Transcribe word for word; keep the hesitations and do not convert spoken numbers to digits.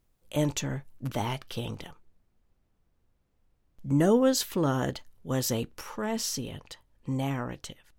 enter that kingdom. Noah's flood was a prescient narrative.